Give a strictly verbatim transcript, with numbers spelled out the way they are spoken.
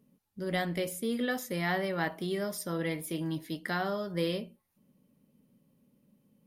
Durante siglos se ha debatido sobre el significado de